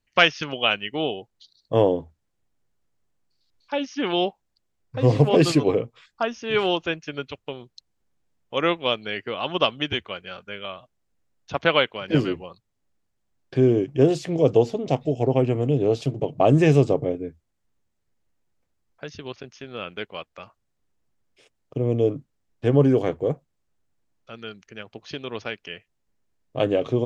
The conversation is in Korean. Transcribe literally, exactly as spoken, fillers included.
백팔십오가 아니고, 어, 팔십오? 팔십오는, 팔십오요. 팔십오 센티미터는 조금 어려울 것 같네. 그 아무도 안 믿을 거 아니야. 내가 잡혀갈 거 아니야, 그지? 매번. 그 여자친구가 너 손 잡고 걸어가려면은 여자친구 막 만세해서 잡아야 돼. 팔십오 센티미터는 안 될 것 같다. 그러면은 대머리로 갈 거야? 나는 그냥 독신으로 살게. 아니야, 그건